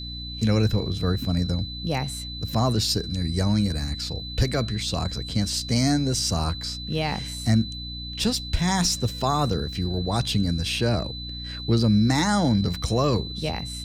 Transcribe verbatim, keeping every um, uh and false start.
You know what I thought was very funny, though? Yes. The father's sitting there yelling at Axel, pick up your socks. I can't stand the socks. Yes. And just past the father, if you were watching in the show, was a mound of clothes. Yes.